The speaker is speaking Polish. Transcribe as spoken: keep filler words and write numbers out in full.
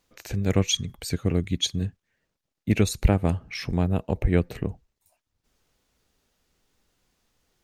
Ten rocznik psychologiczny i rozprawa Schumana o Peyotlu.